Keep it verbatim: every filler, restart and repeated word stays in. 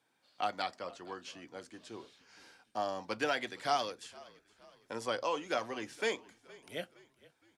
I knocked out your worksheet. Let's get to it. Um, but then I get to college, and it's like, oh, you got to really think. Yeah.